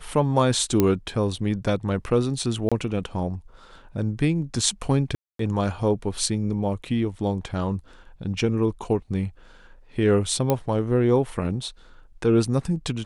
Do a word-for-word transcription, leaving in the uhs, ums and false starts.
from my steward tells me that my presence is wanted at home, and being disappointed in my hope of seeing the Marquis of Longtown and General Courtenay here, some of my very old friends, there is nothing to